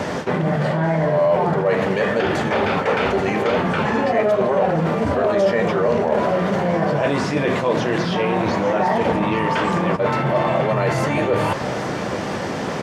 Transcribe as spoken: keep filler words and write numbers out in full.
uh, the right commitment to what you believe in, you can change the world, or at least change your own world. How do you see the culture has changed in the last fifty years? Uh, when I see the